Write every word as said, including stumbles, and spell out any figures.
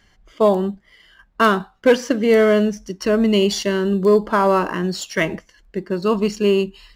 phone are perseverance, determination, willpower and strength, because obviously